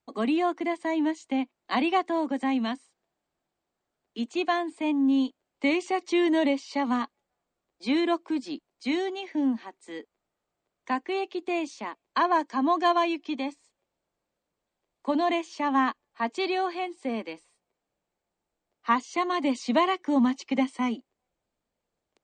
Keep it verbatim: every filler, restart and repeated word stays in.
ご利用くださいましてありがとうございます。一番線に停車中の列車はじゅうろくじじゅうにふん発、各駅停車安房鴨川行きです。この列車ははちりょう編成です。発車までしばらくお待ちください。